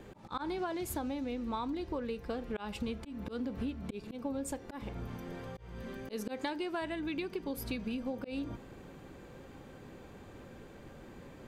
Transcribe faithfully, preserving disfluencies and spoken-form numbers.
आने वाले समय में मामले को लेकर राजनीतिक द्वंद्व भी देखने को मिल सकता है। इस घटना के वायरल वीडियो की पुष्टि भी हो गई।